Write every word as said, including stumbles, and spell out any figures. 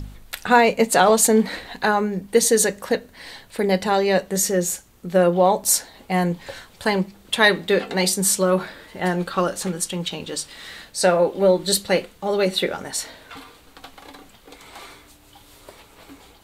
Hi, it's Allison. Um, this is a clip for Natalia. This is the waltz, and playing, try to do it nice and slow and call it some of the string changes. So we'll just play all the way through on this.